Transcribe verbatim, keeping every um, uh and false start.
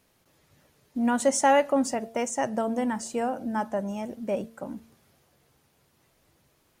No se sabe con certeza donde nació Nathaniel Bacon.